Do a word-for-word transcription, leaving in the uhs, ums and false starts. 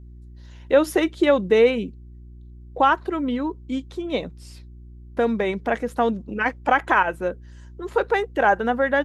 Eu sei que eu dei quatro mil e quinhentos também para questão para casa. Não foi para entrada, na verdade